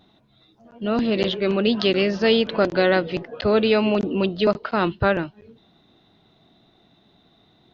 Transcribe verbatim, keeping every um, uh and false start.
noherejwe muri gereza yitwaga La Victoria yo mu Mujyi wa Kampala